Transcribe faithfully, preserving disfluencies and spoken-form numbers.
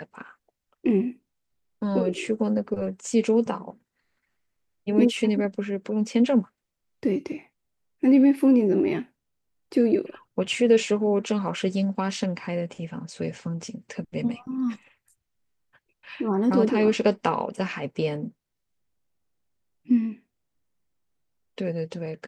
吧。嗯嗯，嗯去过那个济州岛，因为去那边不是不用签证嘛。对对，那那边风景怎么样？就有我去的时候正好是樱花盛开的地方，所以风景特别美。哦，玩了然后多久啊？它又是个岛在海边，嗯对对对，